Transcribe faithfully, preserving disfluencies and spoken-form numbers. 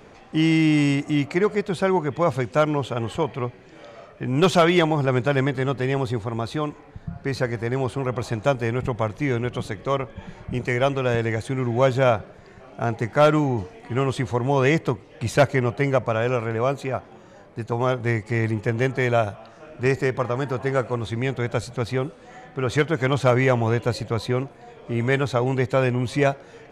Y, y creo que esto es algo que puede afectarnos a nosotros. No sabíamos, lamentablemente no teníamos información, pese a que tenemos un representante de nuestro partido, de nuestro sector, integrando la delegación uruguaya ante CARU, que no nos informó de esto, quizás que no tenga para él la relevancia de, tomar, de que el intendente de, la, de este departamento tenga conocimiento de esta situación, pero lo cierto es que no sabíamos de esta situación y menos aún de esta denuncia